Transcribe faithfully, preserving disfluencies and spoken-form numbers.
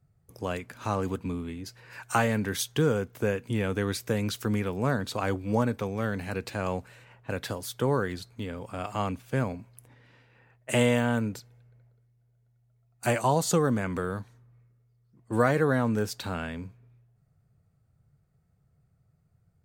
like Hollywood movies, I understood that, you know, there was things for me to learn. So I wanted to learn how to tell, how to tell stories, you know, uh, on film. And I also remember right around this time,